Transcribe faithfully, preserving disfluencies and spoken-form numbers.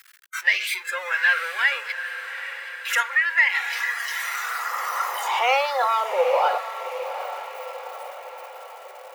Makes you go another way. Don't do that. Hang on to what?